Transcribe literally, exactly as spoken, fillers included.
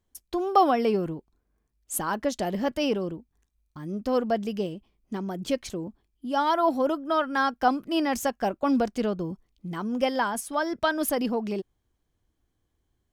ತುಂಬಾ ಒಳ್ಳೆಯೋರು, ಸಾಕಷ್ಟ್ ಅರ್ಹತೆ ಇರೋರು. ಅಂಥೋರ್ ಬದ್ಲಿಗೆ ನಮ್ ಅಧ್ಯಕ್ಷರು ಯಾರೋ ಹೊರಗ್ನೋರ್ನ ಕಂಪ್ನಿ ನಡ್ಸಕ್ ಕರ್ಕೊಂಡ್ಬರ್ತಿರೋದು ನಮ್ಗೆಲ್ಲ ಸ್ವಲ್ಪನೂ ಸರಿಹೋಗ್ಲಿಲ್ಲ.